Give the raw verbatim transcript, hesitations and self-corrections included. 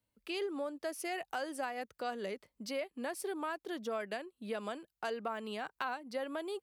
वकील मोंतासेर अल ज़ायत कहलथि जे नस्र मात्र जॉर्डन, यमन, अल्बानिया आ जर्मनीक